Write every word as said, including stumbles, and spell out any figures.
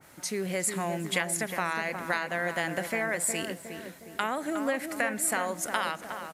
to his home justified rather than the Pharisee. All who lift themselves up